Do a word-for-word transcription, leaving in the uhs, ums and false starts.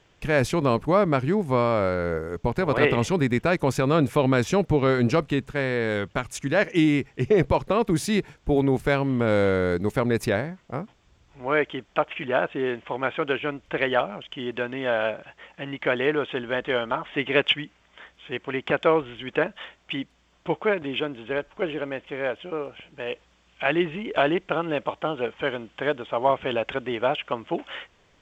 création d'emplois. Mario va euh, porter à votre oui. attention des détails concernant une formation pour euh, une job qui est très euh, particulière et, et importante aussi pour nos fermes, euh, nos fermes laitières. Hein? Oui, qui est particulière. C'est une formation de jeunes trayeurs, ce qui est donné à, à Nicolet, là, c'est le vingt et un mars. C'est gratuit. C'est pour les quatorze à dix-huit ans. Puis, pourquoi les jeunes diraient, pourquoi j'irais m'inscrire à ça? Bien, allez-y, allez prendre l'importance de faire une traite, de savoir faire la traite des vaches comme il faut.